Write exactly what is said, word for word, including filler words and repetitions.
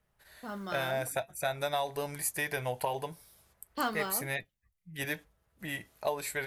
Ee, Tamam. sen- senden aldığım listeyi de not aldım. Tamam. Hepsini gidip bir alışveriş